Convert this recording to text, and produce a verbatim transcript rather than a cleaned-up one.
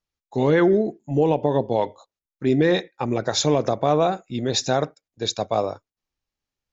Coeu-ho molt a poc a poc, primer amb la cassola tapada i més tard destapada.